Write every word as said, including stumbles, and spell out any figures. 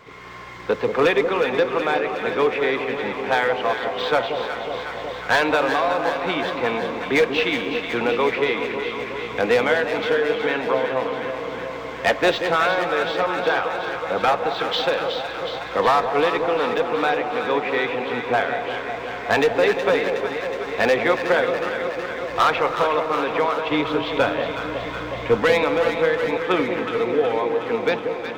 that the political and diplomatic negotiations in Paris are successful, and that an honorable peace can be achieved through negotiations, and the American servicemen brought home. At this time, there's some doubt about the success of our political and diplomatic negotiations in Paris. And if they fail, and as your president, I shall call upon the Joint Chiefs of Staff to bring a military conclusion to the war with conviction